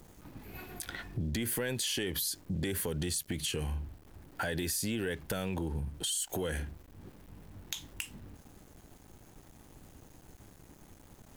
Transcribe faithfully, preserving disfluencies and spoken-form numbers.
Different shapes dey for this picture. I dey see rectangle, square.